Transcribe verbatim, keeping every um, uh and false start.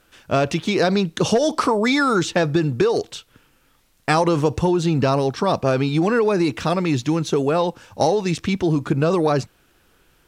Uh, to keep, I mean, whole careers have been built out of opposing Donald Trump. I mean, you want to know why the economy is doing so well? All of these people who couldn't otherwise